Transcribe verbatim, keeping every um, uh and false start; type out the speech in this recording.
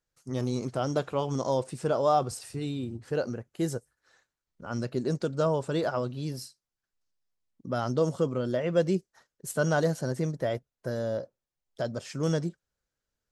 يعني انت عندك رغم ان اه في فرق واقعة، بس في فرق مركزة. عندك الانتر ده هو فريق عواجيز، بقى عندهم خبرة اللعيبة دي. استنى عليها سنتين بتاعت آه، بتاعت برشلونة دي.